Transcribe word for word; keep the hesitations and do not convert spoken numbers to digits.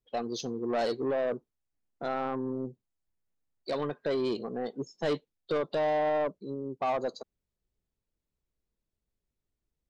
Transition গুলা, এগুলো কেমন একটা মানে স্থায়িত্বটা পাওয়া যাচ্ছে।